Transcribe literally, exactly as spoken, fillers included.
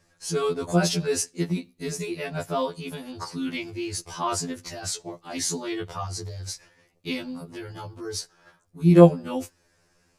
So the question is, is the N F L even including these positive tests or isolated positives in their numbers? We don't know.